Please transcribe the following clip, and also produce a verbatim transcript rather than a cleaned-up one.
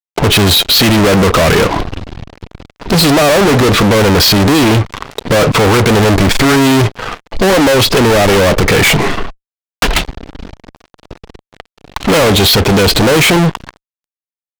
which is C D Redbook audio. This is not only good for burning a C D, but for ripping an M P three, or most any audio application. Now just set the destination,